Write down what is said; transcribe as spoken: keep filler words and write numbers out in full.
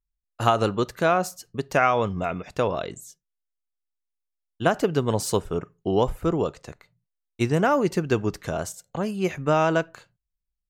هذا البودكاست بالتعاون مع محتوايز. لا تبدأ من الصفر ووفر وقتك. إذا ناوي تبدأ بودكاست ريح بالك